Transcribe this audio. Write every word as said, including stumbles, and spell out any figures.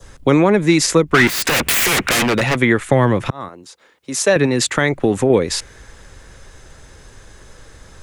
When one of these slippery steps shook under the heavier form of Hans, he said in his tranquil voice,